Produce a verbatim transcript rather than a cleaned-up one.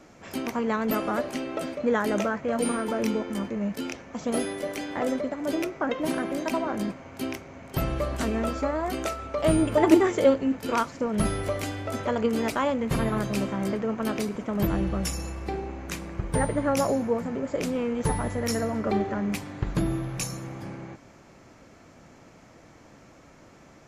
So, kailangan dapat nilalaba. Kaya humahaba yung buhok natin eh. Kasi, alam yung pinakamadaling part ng ating katawan. Ayan siya. And hindi ko na binasa yung instruction. Talagyan muna tayo. Then, sa kanya natin basahin. Dagdagan pa natin dito sa may eyeball. Malapit na sa maubo. Sabi ko sa inyo, hindi sa kasi ng dalawang gamitan.